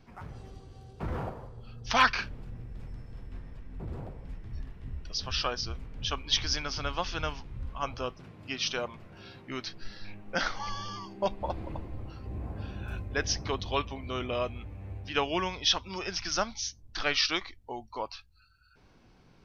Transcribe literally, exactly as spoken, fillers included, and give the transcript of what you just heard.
Fuck! Das war scheiße. Ich habe nicht gesehen, dass er eine Waffe in der Hand hat. Geh sterben. Gut. Letzten Kontrollpunkt neu laden. Wiederholung. Ich habe nur insgesamt drei Stück. Oh Gott.